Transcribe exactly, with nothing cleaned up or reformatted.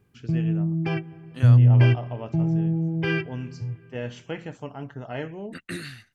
Serie da. Ja. Die Avatar-Serie. Und der Sprecher von Uncle Iroh